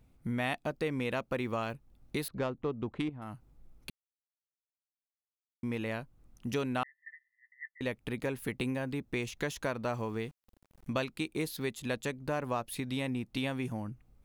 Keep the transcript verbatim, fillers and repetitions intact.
ਮੈਂ ਅਤੇ ਮੇਰਾ ਪਰਿਵਾਰ ਇਸ ਗੱਲ ਤੋਂ ਦੁਖੀ ਹਾਂ ਕਿ ਮਿਲਿਆ ਜੋ ਨਾ ਇਲੈਕਟ੍ਰੀਕਲ ਫਿਟਿੰਗਾਂ ਦੀ ਪੇਸ਼ਕਸ਼ ਕਰਦਾ ਹੋਵੇ ਬਲਕਿ ਇਸ ਵਿੱਚ ਲਚਕਦਾਰ ਵਾਪਸੀ ਦੀਆਂ ਨੀਤੀਆਂ ਵੀ ਹੋਣ।